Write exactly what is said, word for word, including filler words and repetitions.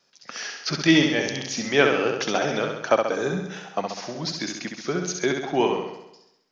Zudem erhielt sie mehrere kleine Kapellen am Fuß des Gipfels El Qurn.